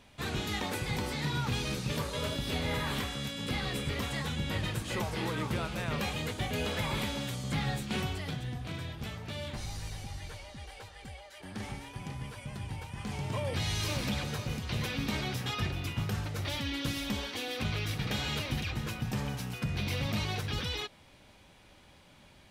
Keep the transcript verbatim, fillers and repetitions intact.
Show me what you got now.